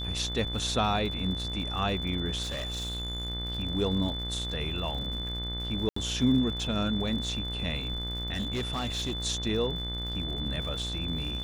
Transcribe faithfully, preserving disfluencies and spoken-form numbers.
I step aside into the ivy recess. He will not stay long. He will soon return whence he came, and if I sit still, he will never see me.